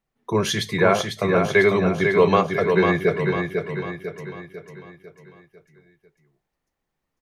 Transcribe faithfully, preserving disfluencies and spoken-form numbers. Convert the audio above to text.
consistirà en l'entrega d'un diploma acreditatiu.